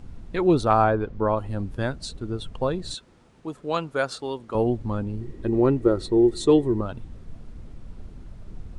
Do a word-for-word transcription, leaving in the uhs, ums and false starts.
It was I that brought him thence to this place, with one vessel of gold money and one vessel of silver money.